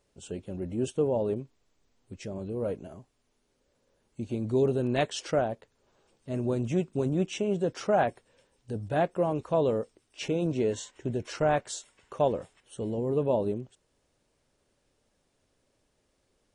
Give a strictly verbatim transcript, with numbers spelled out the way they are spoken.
So you can reduce the volume, which I'm going to do right now. You can go to the next track, and when you, when you change the track, the background color changes to the track's color. So lower the volume.